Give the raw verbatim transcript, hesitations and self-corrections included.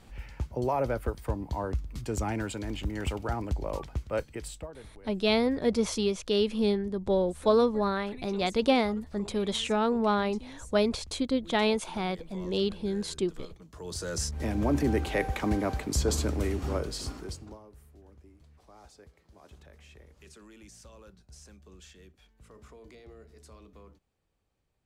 A lot of effort from our designers and engineers around the globe, but it started with... Again, Odysseus gave him the bowl full of wine, and yet again, until the strong wine went to the giant's head and made him stupid. And one thing that kept coming up consistently was this love for the classic Logitech shape. It's a really solid, simple shape. For a pro gamer, it's all about